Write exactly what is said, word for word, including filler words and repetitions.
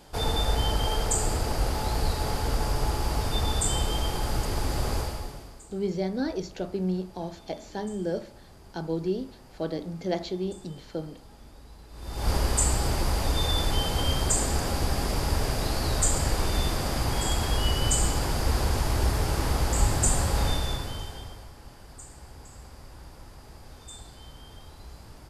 Louisiana is dropping me off at Sunlove Abode for the intellectually infirmed.